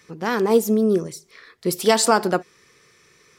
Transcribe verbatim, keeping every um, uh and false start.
да, она изменилась. То есть я шла туда